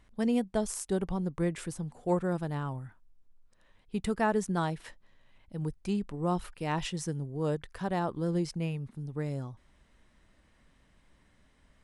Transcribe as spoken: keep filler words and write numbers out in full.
When he had thus stood upon the bridge for some quarter of an hour, he took out his knife, and with deep, rough gashes in the wood, cut out Lily's name from the rail.